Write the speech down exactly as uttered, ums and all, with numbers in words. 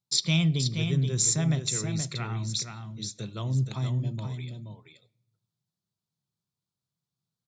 Standing, Standing within the cemetery's grounds is the Lone Pine Memorial.